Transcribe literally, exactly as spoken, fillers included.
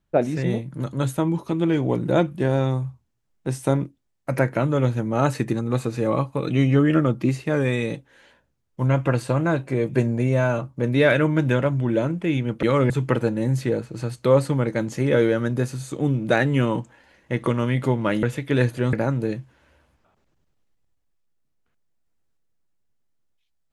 Sí, no, no están buscando la igualdad, ya están atacando a los demás y tirándolos hacia abajo. Yo, yo vi una noticia de una persona que vendía, vendía, era un vendedor ambulante y me pidió sus pertenencias, o sea, toda su mercancía, y obviamente eso es un daño económico mayor, parece que le destruyeron grande.